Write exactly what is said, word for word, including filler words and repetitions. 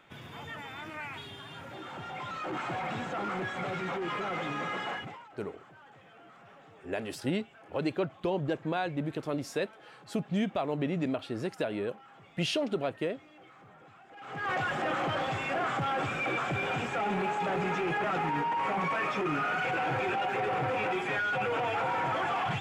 De l'eau. L'industrie redécolle tant bien que mal début quatre-vingt-dix-sept, soutenue par l'embellie des marchés extérieurs, puis change de braquet.